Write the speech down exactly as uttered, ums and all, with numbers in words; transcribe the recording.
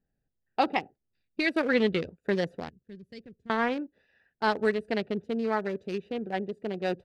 Okay, here's what we're gonna do for this one. For the sake of time, uh, we're just gonna continue our rotation, but I'm just gonna go